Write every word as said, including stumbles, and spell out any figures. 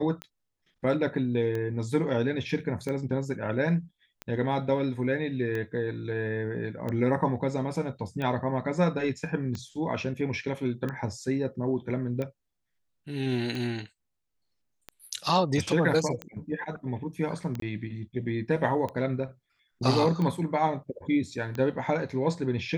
دوت. فقال لك اللي نزلوا اعلان، الشركه نفسها لازم تنزل اعلان: يا جماعه الدواء الفلاني اللي, اللي اللي رقمه كذا، مثلا التصنيع رقمها كذا، ده يتسحب من السوق عشان فيه مشكله في التمر، حساسيه تموت، كلام من ده. امم اه دي طبعا فالشركه نفسها لازم. اصلا في حد المفروض فيها اصلا بي بي بيتابع هو الكلام ده، وبيبقى اه برضه مسؤول بقى عن الترخيص. يعني ده بيبقى حلقه الوصل بين الشركه